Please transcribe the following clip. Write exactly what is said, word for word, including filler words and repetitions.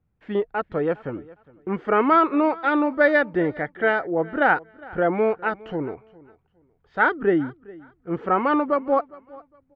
fi atɔyɛ fam. Mframa no ano bɛyɛ den kakra wɔ bere a prɛmo ato no. Saa bere yi, mframa no bɛbɔ